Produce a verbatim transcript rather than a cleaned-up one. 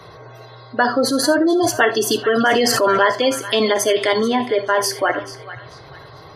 Bajo sus órdenes participó en varios combates en las cercanías de Pátzcuaro.